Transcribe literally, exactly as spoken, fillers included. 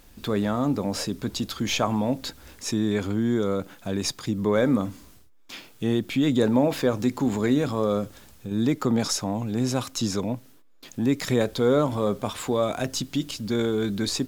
citoyen dans ces petites rues charmantes, ces rues euh, à l'esprit bohème. Et puis également faire découvrir euh, les commerçants, les artisans, les créateurs euh, parfois atypiques de, de ces